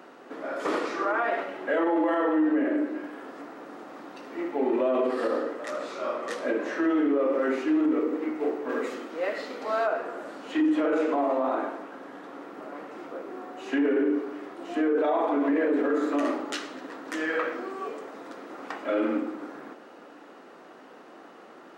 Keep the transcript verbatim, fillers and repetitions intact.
That's right. Everywhere we went, people loved her and truly loved her. She was a people person. Yes, she was. She touched my life. She, she adopted me as her son. Yeah. And